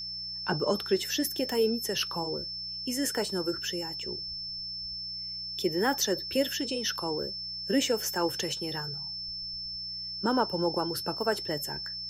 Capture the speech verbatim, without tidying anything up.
aby odkryć wszystkie tajemnice szkoły i zyskać nowych przyjaciół. Kiedy nadszedł pierwszy dzień szkoły, Rysio wstał wcześnie rano. Mama pomogła mu spakować plecak,